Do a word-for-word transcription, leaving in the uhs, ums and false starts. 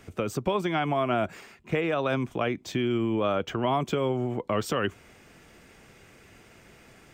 Supposing I'm on a K L M flight to uh, Toronto, or sorry,